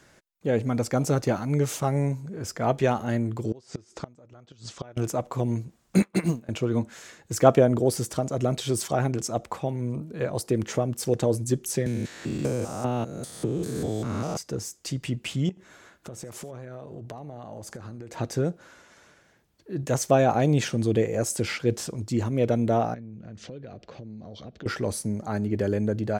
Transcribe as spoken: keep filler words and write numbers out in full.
Ja, ich meine, das Ganze hat ja angefangen. Es gab ja ein großes transatlantisches Freihandelsabkommen. Entschuldigung. Es gab ja ein großes transatlantisches Freihandelsabkommen, äh, aus dem Trump zwanzig siebzehn äh, das T P P, was ja vorher Obama ausgehandelt hatte. Das war ja eigentlich schon so der erste Schritt. Und die haben ja dann da ein, ein Folgeabkommen auch abgeschlossen, einige der Länder, die da